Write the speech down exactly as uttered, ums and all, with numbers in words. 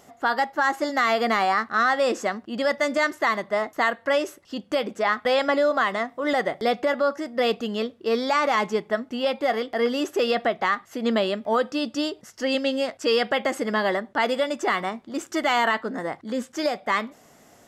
ഫഹദ് ഫാസിൽ നായകനായ ആവേശം ഇരുപത്തഞ്ചാം സ്ഥാനത്ത് സർപ്രൈസ് ഹിറ്റടിച്ച പ്രേമലുവുമാണ് ഉള്ളത്. ലെറ്റർ ബോക്സ് റേറ്റിംഗിൽ എല്ലാ രാജ്യത്തും തിയേറ്ററിൽ റിലീസ് ചെയ്യപ്പെട്ട സിനിമയും ഒ ടി ടി സ്ട്രീമിംഗ് ചെയ്യപ്പെട്ട സിനിമകളും പരിഗണിച്ചാണ് ലിസ്റ്റ് തയ്യാറാക്കുന്നത്. ലിസ്റ്റിലെത്താൻ